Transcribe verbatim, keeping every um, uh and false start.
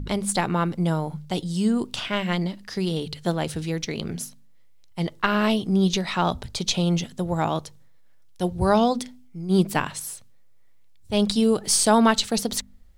and stepmom know that you can create the life of your dreams. And I need your help to change the world. The world needs us. Thank you so much for subscribing.